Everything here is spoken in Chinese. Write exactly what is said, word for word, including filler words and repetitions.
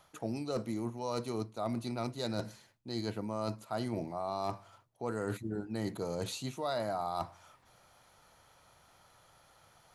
虫子，比如说就咱们经常见的那个什么蚕蛹啊，或者是那个蟋蟀啊，